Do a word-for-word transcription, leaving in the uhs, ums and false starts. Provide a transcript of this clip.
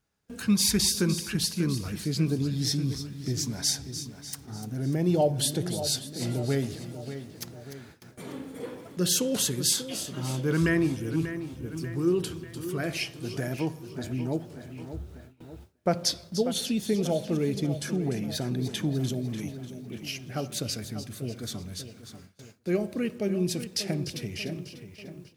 Consistent Christian life isn't an easy business. Uh, there are many obstacles in the way. The sources, uh, there are many really. The world, the flesh, the devil, as we know. But those three things operate in two ways, and in two ways only, which helps us, I think, to focus on this. They operate by means of temptation,